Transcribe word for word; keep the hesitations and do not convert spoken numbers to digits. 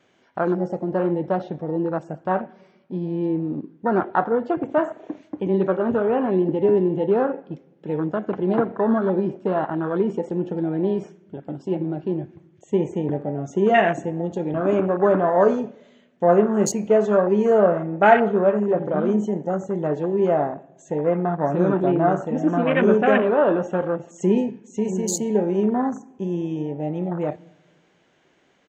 Ahora nos vas a contar en detalle por dónde vas a estar. Y bueno, aprovechar que estás en el departamento de Belgrano, en el interior del interior, y preguntarte primero cómo lo viste a Nobolí, si hace mucho que no venís, lo conocías, me imagino. Sí, sí, lo conocía, hace mucho que no vengo. Bueno, hoy podemos decir que ha llovido en varios lugares de la provincia, entonces la lluvia se ve más bonita, ¿no? Se ve más no sé si vieron, pero estaba nevado los cerros. Sí, sí, sí, sí, lo vimos y venimos viajando.